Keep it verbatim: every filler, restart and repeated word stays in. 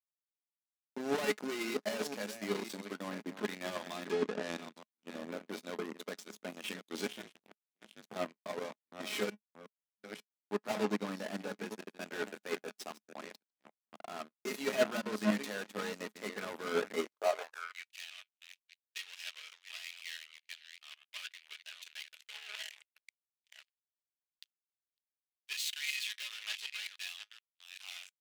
likely as Castillo, since we're going to be pretty narrow-minded, and you know, because nobody expects the Spanish Inquisition, um, although we should, we're probably going to end up as the defender of the faith at some point. Um, if you have rebels in your territory and they've taken over a province,